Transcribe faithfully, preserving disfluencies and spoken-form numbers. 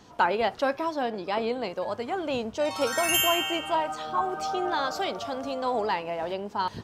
抵嘅。再加上而家已經嚟到我哋一年最期待嘅季節就係秋天啦。雖然春天都好靚嘅，有櫻花，